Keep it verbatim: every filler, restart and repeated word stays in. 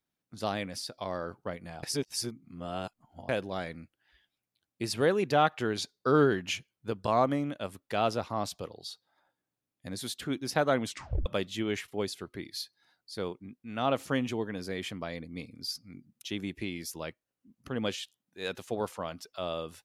Zionists are right now. It's a headline. Israeli doctors urge the bombing of Gaza hospitals. And this was tw- this headline was tweeted by Jewish Voice for Peace. So n- not a fringe organization by any means. J V P is like pretty much at the forefront of